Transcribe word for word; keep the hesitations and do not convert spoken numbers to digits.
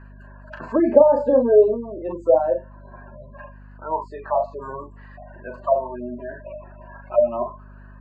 Free costume ring inside. I don't see a costume ring. That's probably in here. I don't know.